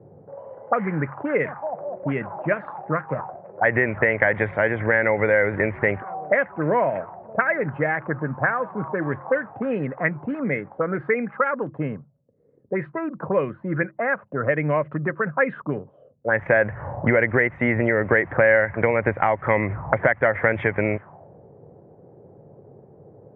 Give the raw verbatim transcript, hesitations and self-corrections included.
Hugging the kid he had just struck out. I didn't think. I just, I just ran over there. It was instinct. After all, Ty and Jack had been pals since they were thirteen and teammates on the same travel team. They stayed close even after heading off to different high schools. I said, you had a great season, you were a great player, and don't let this outcome affect our friendship. And